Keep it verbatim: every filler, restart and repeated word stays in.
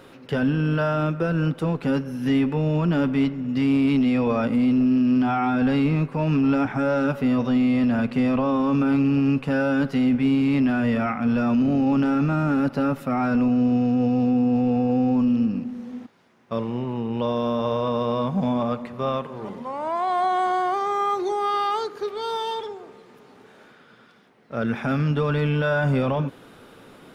كلا بل تكذبون بالدين وإن عليكم لحافظين كراما كاتبين يعلمون ما تفعلون الله أكبر الله أكبر الحمد لله رب